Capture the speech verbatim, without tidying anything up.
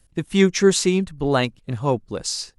The future seemed blank and hopeless.